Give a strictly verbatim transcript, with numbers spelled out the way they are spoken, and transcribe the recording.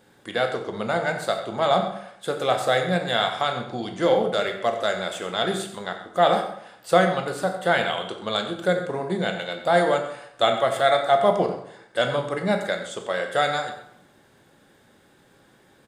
Pidato kemenangan Sabtu malam setelah saingannya Han Kuzhou dari Partai Nasionalis mengaku kalah, Tsai mendesak China untuk melanjutkan perundingan dengan Taiwan tanpa syarat apapun dan memperingatkan supaya China